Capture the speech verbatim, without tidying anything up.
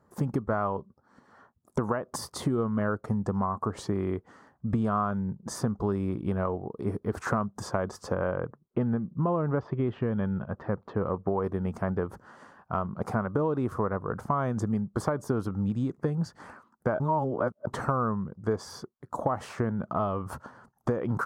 think about threats to American democracy beyond simply, you know, if, if Trump decides to, in the Mueller investigation, and attempt to avoid any kind of um, accountability for whatever it finds. I mean, besides those immediate things, that all at term, this question of the